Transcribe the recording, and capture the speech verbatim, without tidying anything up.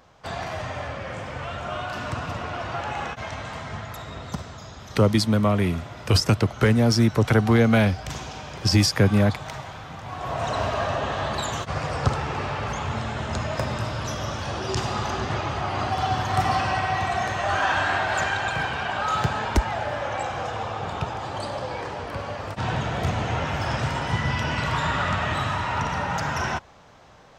To, aby sme mali dostatok peňazí, potrebujeme získať nejak.